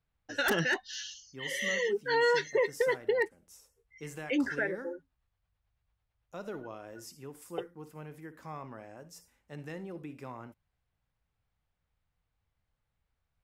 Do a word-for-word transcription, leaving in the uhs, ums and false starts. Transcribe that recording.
You'll smoke with Yushin at the side entrance. Is that Incredible. clear? Otherwise, you'll flirt with one of your comrades, and then you'll be gone